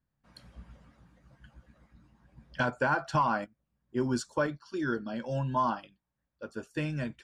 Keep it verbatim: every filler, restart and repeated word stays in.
At that time, it was quite clear in my own mind that the thing had